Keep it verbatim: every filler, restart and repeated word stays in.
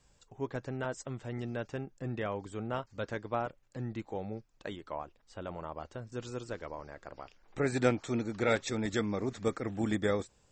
ሁከትና ጽንፈኝነትን እንዲያወግዙና በተግባር እንዲቆሙ ጠይቀዋል። ሰለሞን አባተ ዝርዝር ዘገባውን ያቀርባል። ፕሬዚደንቱ ንግግራቸውን የጀመሩት በቅርቡ ሊቢያ ውስጥ